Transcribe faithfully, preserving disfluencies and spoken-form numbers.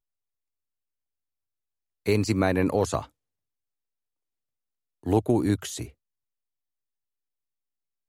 Ensimmäinen osa. Luku yksi.